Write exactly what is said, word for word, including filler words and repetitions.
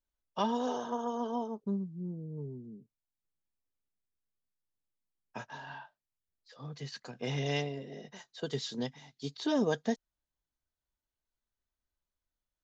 ああ、うんうんうん。あ、そうですか。ええ、そうですね。実は私